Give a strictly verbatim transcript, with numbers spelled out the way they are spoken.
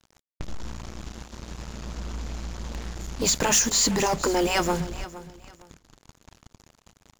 Я спрошу, ты собиралка налево.